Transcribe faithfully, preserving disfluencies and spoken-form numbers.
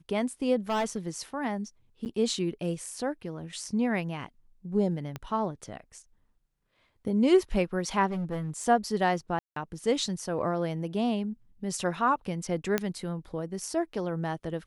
Against the advice of his friends, he issued a circular sneering at women in politics. The newspapers having been subsidized by the opposition so early in the game, Mister Hopkins had driven to employ the circular method of